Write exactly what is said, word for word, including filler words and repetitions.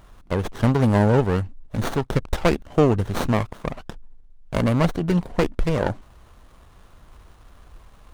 I was trembling all over, and still kept tight hold of his smock frock, and I must have been quite pale.